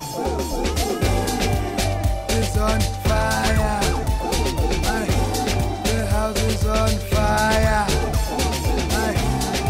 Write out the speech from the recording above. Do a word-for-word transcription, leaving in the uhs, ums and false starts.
It's on fire. Aye. The house is on fire. Aye.